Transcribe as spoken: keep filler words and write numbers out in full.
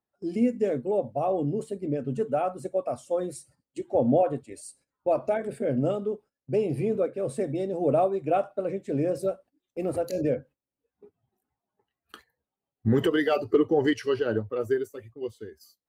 líder global no segmento de dados e cotações de commodities. Boa tarde, Fernando. Bem-vindo aqui ao C B N Rural e grato pela gentileza em nos atender. Muito obrigado pelo convite, Rogério. É um prazer estar aqui com vocês.